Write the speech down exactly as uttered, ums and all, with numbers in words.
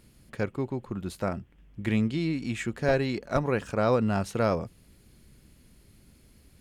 کەرکووک و کوردستان. گرنگی ئیشوکاری ئەم ڕێکخراوە ناسراوە.